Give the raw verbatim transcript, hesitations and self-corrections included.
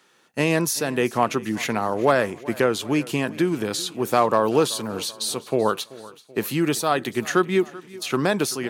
and send a contribution our way, because we can't do this without our listeners' support. If you decide to contribute, it's tremendously